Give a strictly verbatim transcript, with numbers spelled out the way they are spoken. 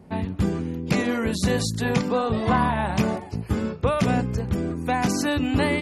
Irresistible light, but fascinating.